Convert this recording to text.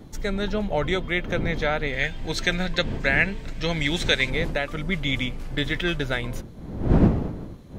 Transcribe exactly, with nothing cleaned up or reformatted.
इसके अंदर जो हम ऑडियो अपग्रेड करने जा रहे हैं उसके अंदर जब ब्रांड जो हम यूज़ करेंगे that will be D D, digital designs.